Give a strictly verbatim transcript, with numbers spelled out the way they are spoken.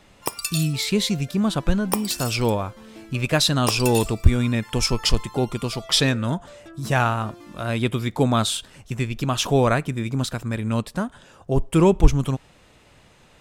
η σχέση δική μας απέναντι στα ζώα. Ειδικά σε ένα ζώο το οποίο είναι τόσο εξωτικό και τόσο ξένο για, για, το δικό μας, για τη δική μας χώρα και τη δική μας καθημερινότητα, ο τρόπος με τον